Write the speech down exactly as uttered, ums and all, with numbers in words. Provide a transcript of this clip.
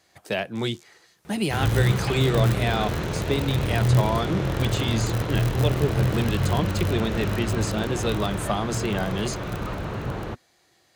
that, and we maybe aren't very clear on how spending our time, which is, you know, a lot of people have limited time, particularly when they're business owners, let alone pharmacy owners,